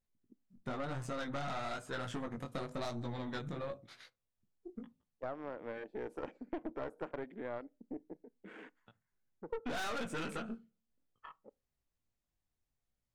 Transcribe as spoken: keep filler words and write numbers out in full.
طب انا هسألك بقى اسئلة اشوفك انت بتعرف تلعب دومينو بجد ولا لا. يا عم ماشي يا سلام. انت عايز تحرجني يعني؟ لا يا عم اسئلة سهلة.